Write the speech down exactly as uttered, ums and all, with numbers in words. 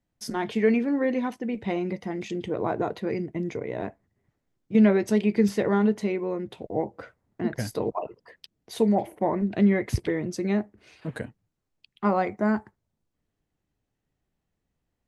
snacks. You don't even really have to be paying attention to it like that to en enjoy it. You know, it's like you can sit around a table and talk, and it's Okay. still like somewhat fun, and you're experiencing it. Okay. I like that.